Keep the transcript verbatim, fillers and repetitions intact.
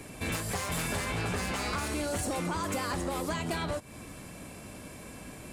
I'm used to apologize for lack of a